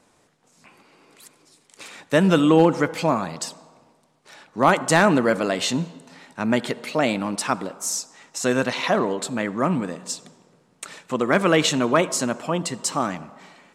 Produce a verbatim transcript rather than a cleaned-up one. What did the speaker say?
Then the Lord replied, "Write down the revelation and make it plain on tablets, so that a herald may run with it. For the revelation awaits an appointed time,